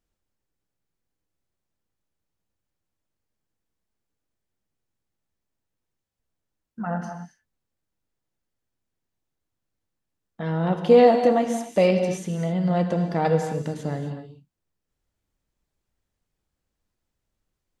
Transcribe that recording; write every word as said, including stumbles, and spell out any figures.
Mas, ah, porque é até mais perto, assim, né? Não é tão caro assim a passagem.